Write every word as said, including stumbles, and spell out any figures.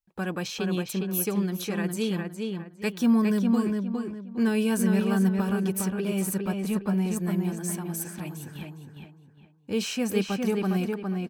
порабощение этим темным чародеем, каким он и был, но я замерла на пороге, цепляясь за потрёпанные знамена самосохранения. Исчезли потрёпанные